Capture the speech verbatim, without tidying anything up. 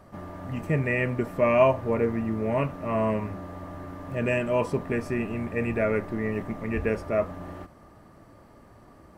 you can name the file whatever you want, um, and then also place it in any directory on your, on your desktop.